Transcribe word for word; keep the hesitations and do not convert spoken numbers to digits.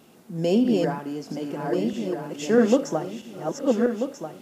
Maybe Rowdy is making maybe it sure looks like. Sure looks like.